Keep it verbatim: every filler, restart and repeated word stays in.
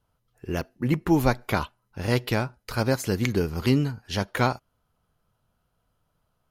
La Lipovačka reka traverse la ville de Vrin Jaka.